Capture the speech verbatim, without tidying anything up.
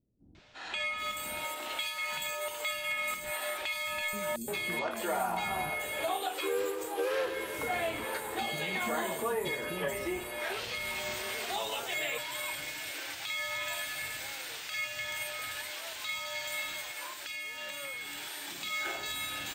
Let's ride. Turn clear, Tracy. Oh, look at me.